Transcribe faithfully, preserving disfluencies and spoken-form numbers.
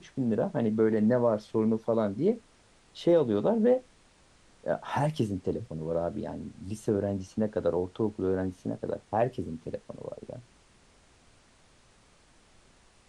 üç bin lira hani böyle ne var sorunu falan diye şey alıyorlar ve ya herkesin telefonu var abi yani lise öğrencisine kadar, ortaokul öğrencisine kadar herkesin telefonu var ya.